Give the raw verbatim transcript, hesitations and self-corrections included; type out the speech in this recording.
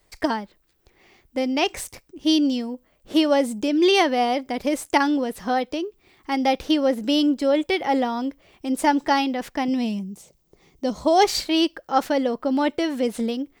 car. The next he knew, he was dimly aware that his tongue was hurting and that he was being jolted along in some kind of conveyance. The hoarse shriek of a locomotive whistling